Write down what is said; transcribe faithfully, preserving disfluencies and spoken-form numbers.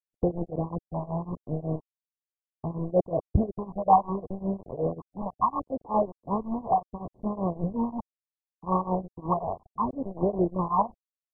figure it out now and um, look at papers that I've written, or, you know, I don't think I, I knew at that time who I was. I didn't really know